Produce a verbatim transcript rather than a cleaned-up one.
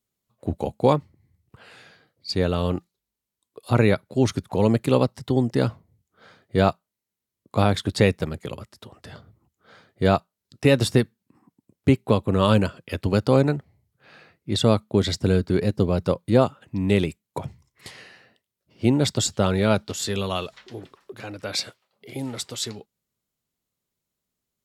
akkukokoa. Siellä on Arja kuusikymmentäkolme kilowattituntia ja kahdeksankymmentäseitsemän kilowattituntia. Ja tietysti pikkuakkuna on aina etuvetoinen. Isoakkuisesta löytyy etuveto ja nelikko. Hinnastossa tämä on jaettu sillä lailla, kun käännetään hinnastosivu